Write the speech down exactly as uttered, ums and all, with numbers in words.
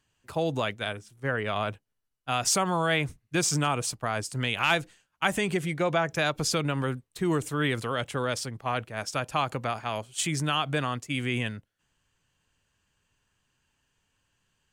cold like that is very odd. Uh, Summer Rae, this is not a surprise to me. I've I think if you go back to episode number two or three of the Retro Wrestling Podcast, I talk about how she's not been on T V in